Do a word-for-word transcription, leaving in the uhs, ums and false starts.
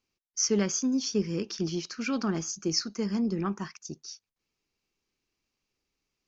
Cela signifierait qu'ils vivent toujours dans la cité souterraine de l'Antarctique.